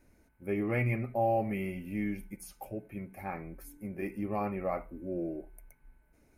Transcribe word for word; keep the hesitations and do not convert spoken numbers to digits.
The Iranian army used its Scorpion tanks in the Iran-Iraq War.